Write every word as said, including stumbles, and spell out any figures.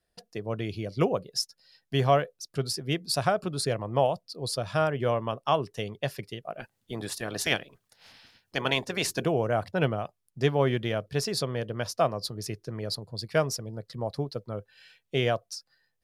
det var det helt logiskt. Vi har producer- vi, så här producerar man mat och så här gör man allting effektivare. Industrialisering. Det man inte visste då och räknade med, det var ju det, precis som med det mesta annat som vi sitter med som konsekvenser med klimathotet nu, är att